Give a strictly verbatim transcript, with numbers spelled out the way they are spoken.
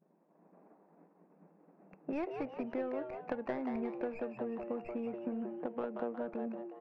Если тебе лучше, тогда и мне тоже будет лучше, если мы с тобой говорим.